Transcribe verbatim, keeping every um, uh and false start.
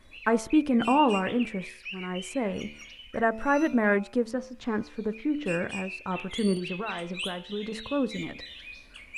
I speak in all our interests when I say that our private marriage gives us a chance for the future as opportunities arise of gradually disclosing it.